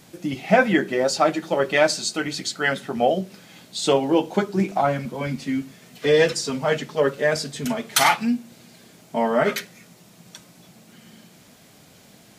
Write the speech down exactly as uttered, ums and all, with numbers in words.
The heavier gas, hydrochloric acid, is thirty-six grams per mole. So real quickly, I am going to add some hydrochloric acid to my cotton. All right.